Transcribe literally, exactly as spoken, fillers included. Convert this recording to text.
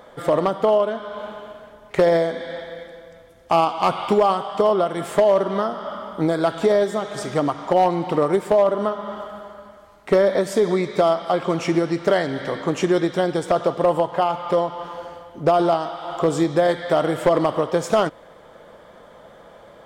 riformatore che ha attuato la riforma nella Chiesa, che si chiama Controriforma, che è seguita al Concilio di Trento. Il Concilio di Trento è stato provocato dalla cosiddetta riforma protestante.